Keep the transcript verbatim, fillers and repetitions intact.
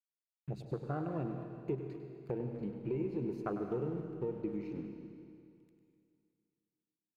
Espartano, and it currently plays in the Salvadoran Third Division.